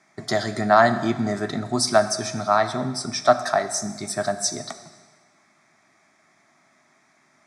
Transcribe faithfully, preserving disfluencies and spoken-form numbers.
Mit der regionalen Ebene wird in Russland zwischen Rajons und Stadtkreisen differenziert.